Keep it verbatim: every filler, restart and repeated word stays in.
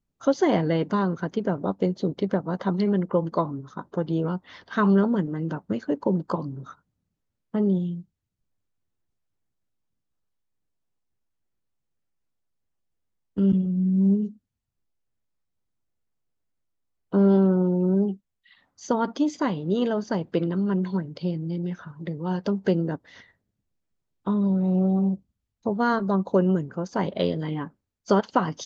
เขาใส่อะไรบ้างคะที่แบบว่าเป็นสูตรที่แบบว่าทำให้มันกลมกล่อมอะค่ะพอดีว่าทำแล้วเหมือนมันแบบไม่ค่อยกลมกล่อมอะค่ะอันนี้อืมเออซอสที่ใส่นี่เราใส่เป็นน้ำมันหอยแทนได้ไหมคะหรือว่าต้องเป็นแบบอ๋อเพราะว่าบางคนเหมือนเขาใส่ไอ้อะไรอะซอสฝา